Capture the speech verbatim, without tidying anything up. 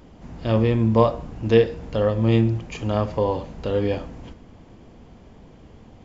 Elvin bought Date Tamarind Chutney for